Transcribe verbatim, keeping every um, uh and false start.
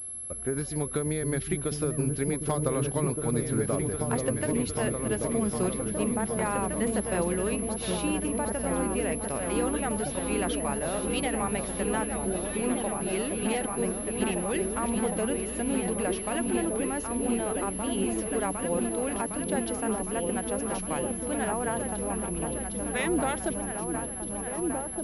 Credeți-mă că mie mi-e frică să trimit fata la școală în condițiile date. Așteptăm niște răspunsuri din partea D S P-ului și din partea domnului director. Eu nu mi-am dus copiii la școală. Vineri m-am externat cu un copil, miercuri primul. Am hotărât să nu-i duc la școală până nu primesc un aviz cu raportul a tot ceea ce s-a întâmplat în această școală. Până la ora asta nu am primit. Vrem doar să